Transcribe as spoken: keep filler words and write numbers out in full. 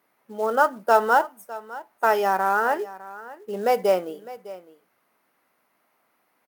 منظمة طيران المدني